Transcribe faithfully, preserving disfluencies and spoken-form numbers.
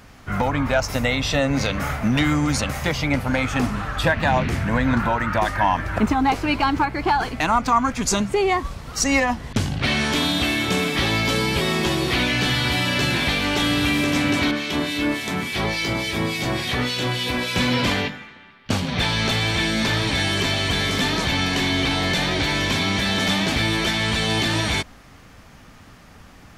Boating destinations and news and fishing information, check out new england boating dot com. Until next week, I'm Parker Kelly. And I'm Tom Richardson. See ya. See ya.